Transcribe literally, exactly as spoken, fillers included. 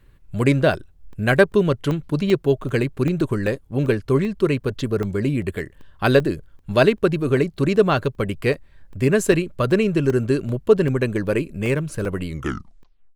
முடிந்தால், நடப்பு மற்றும் புதிய போக்குகளைப் புரிந்துகொள்ள உங்கள் தொழில்துறை பற்றி வரும் வெளியீடுகள் அல்லது வலைப்பதிவுகளைத் துரிதமாகப் படிக்க தினசரி பதினைந்திலிருந்து முப்பது நிமிடங்கள் வரை நேரம் செலவழியுங்கள்.